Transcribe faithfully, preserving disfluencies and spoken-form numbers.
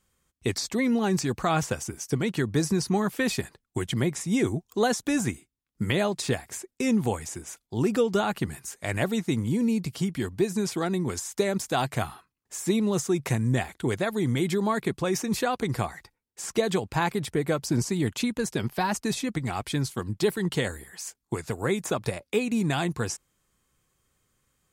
It streamlines your processes to make your business more efficient, which makes you less busy. Mail checks, invoices, legal documents, and everything you need to keep your business running with Stamps dot com. Seamlessly connect with every major marketplace and shopping cart. Schedule package pickups and see your cheapest and fastest shipping options from different carriers with rates up to eighty-nine percent.